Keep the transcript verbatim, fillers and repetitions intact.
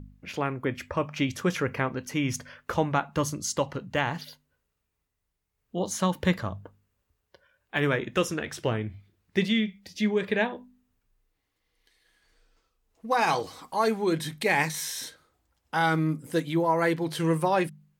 language P U B G Twitter account that teased combat doesn't stop at death. What's self-pickup? Anyway, it doesn't explain. Did you did you work it out? Well, I would guess um, that you are able to revive